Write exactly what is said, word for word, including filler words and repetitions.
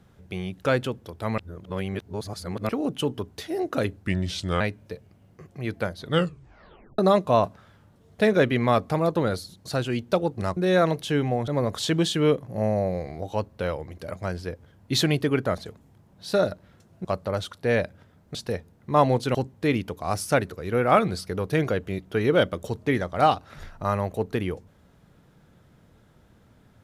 一回ちょっとたまにのイメージさせてもらって今日ちょっと天下一品にしないって言ったんですよね。なんか天下一品まあ田村智也最初行ったことなくてあの注文してもなんか渋々「うん分かったよ」みたいな感じで一緒に行ってくれたんですよ。さあ買ったらしくてそしてまあもちろんこってりとかあっさりとかいろいろあるんですけど天下一品といえばやっぱりこってりだからあのこってりを